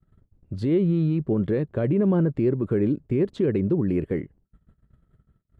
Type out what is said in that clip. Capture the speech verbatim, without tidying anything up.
JEE போன்ற கடினமான தேர்வுகளில் தேர்ச்சி அடைந்து உள்ளீர்கள்.